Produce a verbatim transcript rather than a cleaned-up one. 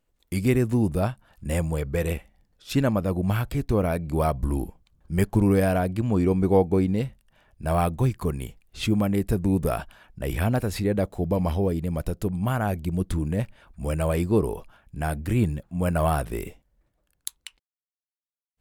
igĩrĩ thutha na ĩmwe mbere. Ciĩna mathagu mahakĩtwo rangi wa blue, mĩkururo ya rangi mũirũ mĩgongo-inĩ na wa ngoikoni ciumanĩte thutha na ihana ta cirenda kũmba mahũa-inĩ matatũ ma rangi mũtune mwena wa igũrũ na green mwena wa thĩ.